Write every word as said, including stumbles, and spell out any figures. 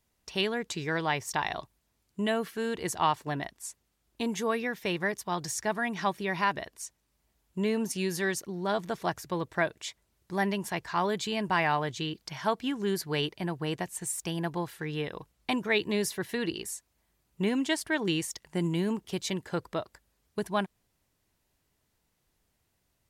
tailored to your lifestyle. No food is off limits. Enjoy your favorites while discovering healthier habits. Noom's users love the flexible approach, blending psychology and biology to help you lose weight in a way that's sustainable for you. And great news for foodies. Noom just released the Noom Kitchen Cookbook with one